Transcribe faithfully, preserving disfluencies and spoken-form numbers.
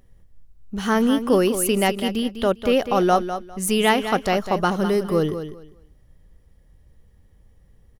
ভাঙি কৈ চিনাকি দি ততে অলপ জিৰাই শঁতাই সবাহলৈ গল